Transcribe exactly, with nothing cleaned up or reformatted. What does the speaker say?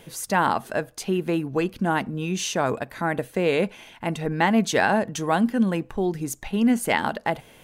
Staff of T V weeknight news show A Current Affair and her manager drunkenly pulled his penis out at